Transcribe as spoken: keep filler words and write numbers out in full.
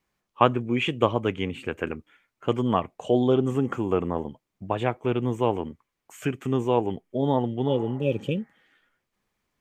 Hadi bu işi daha da genişletelim. Kadınlar kollarınızın kıllarını alın, bacaklarınızı alın, sırtınızı alın, onu alın, bunu alın derken